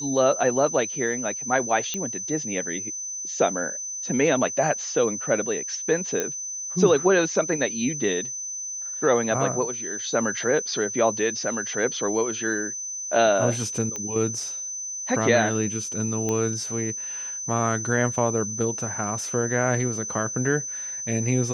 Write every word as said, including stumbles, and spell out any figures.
love, I love like hearing like my wife, she went to Disney every summer. To me, I'm like, that's so incredibly expensive. So like, what was something that you did growing up? Uh, like, what was your summer trips, or if y'all did summer trips, or what was your, uh, I was just in the woods, heck primarily yeah. just in the woods. We, my grandfather built a house for a guy. He was a carpenter, and he was